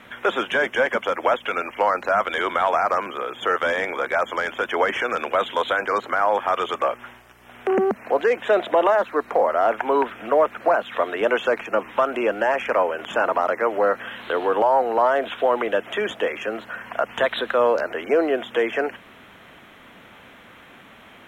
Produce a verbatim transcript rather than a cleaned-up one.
This is Jake Jacobs at Western and Florence Avenue. Mel Adams uh, surveying the gasoline situation in West Los Angeles. Mel, how does it look? Well, Jake, since my last report, I've moved northwest from the intersection of Bundy and National in Santa Monica, where there were long lines forming at two stations, a Texaco and a Union station.